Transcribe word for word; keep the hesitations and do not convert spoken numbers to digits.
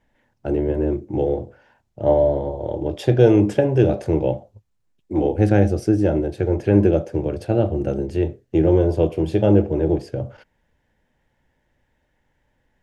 아니면은 뭐, 어, 뭐 최근 트렌드 같은 거, 뭐 회사에서 쓰지 않는 최근 트렌드 같은 거를 찾아본다든지 이러면서 좀 시간을 보내고 있어요.